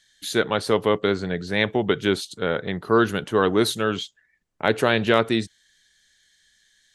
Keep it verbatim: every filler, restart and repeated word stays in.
set myself up as an example, but just uh, encouragement to our listeners. I try and jot these